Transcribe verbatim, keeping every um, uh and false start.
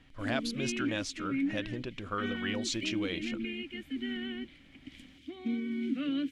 Perhaps Mister Nestor had hinted to her the real situation.